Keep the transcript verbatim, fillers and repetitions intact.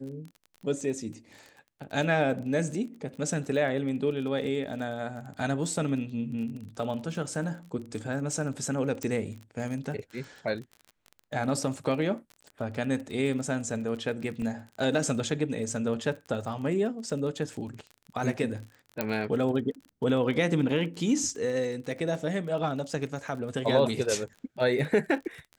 بص يا سيدي، انا الناس دي كانت مثلا تلاقي عيل من دول اللي هو ايه، انا انا بص انا من تمنتاشر سنه كنت فا- مثلا في سنه اولى ابتدائي، فاهم انت؟ ايه حلو. يعني اصلا في قريه، فكانت ايه مثلا سندوتشات جبنه، آه لا سندوتشات جبنه ايه، سندوتشات طعميه وسندوتشات فول وعلى مهم. كده. تمام. ولو رجع... ولو رجعت من غير الكيس، آه انت كده فاهم، اقرا على نفسك الفاتحه قبل ما ترجع خلاص كده يا البيت. باشا. اي.